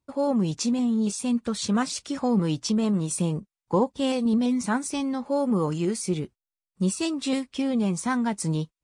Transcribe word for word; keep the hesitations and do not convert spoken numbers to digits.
ホームいち面いっ線と島式ホームいち面に線、合計に面さん線のホームを有する。にせんじゅうきゅうねんさんがつに